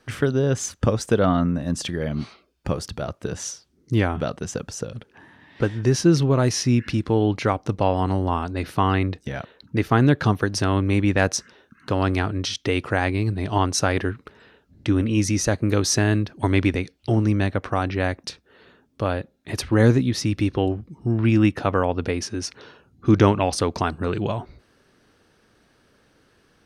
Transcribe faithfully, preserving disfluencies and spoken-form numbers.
for this, post it on the Instagram post about this. Yeah. About this episode. But this is what I see people drop the ball on a lot. They find yeah. they find their comfort zone. Maybe that's going out and just day cragging and they on-site or do an easy second go send, or maybe they only mega project. But it's rare that you see people really cover all the bases who don't also climb really well.